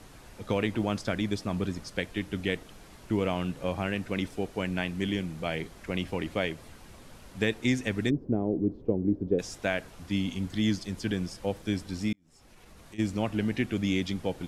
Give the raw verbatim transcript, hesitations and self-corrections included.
According to one study, this number is expected to get to around one hundred twenty-four point nine million by twenty forty-five. There is evidence now which strongly suggests that the increased incidence of this disease is not limited to the aging population.